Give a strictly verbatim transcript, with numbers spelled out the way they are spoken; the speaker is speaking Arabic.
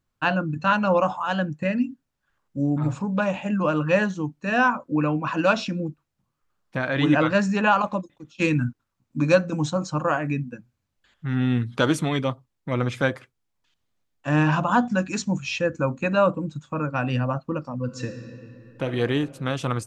العالم بتاعنا وراحوا عالم تاني، اه ومفروض بقى يحلوا الغاز وبتاع، ولو ما حلوهاش يموتوا. تقريبا. والالغاز دي لها علاقه بالكوتشينه. بجد مسلسل رائع جدا. امم طب اسمه ايه ده ولا مش فاكر؟ أه هبعت لك اسمه في الشات لو كده، وتقوم تتفرج عليه، هبعته لك على الواتساب. طب يا ريت، ماشي، انا